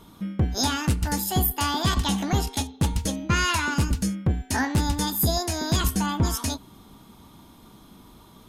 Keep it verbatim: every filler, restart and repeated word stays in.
Я пушистая, как мышка капибара. У меня синие штанишки.